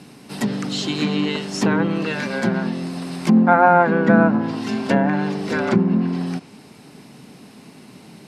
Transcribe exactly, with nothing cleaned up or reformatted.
She is under. I love that girl.